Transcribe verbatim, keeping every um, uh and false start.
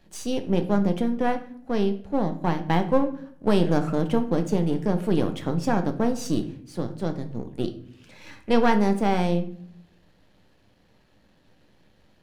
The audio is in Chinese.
其美光的争端会破坏白宫为了和中国建立更富有成效的关系所做的努力。另外呢，在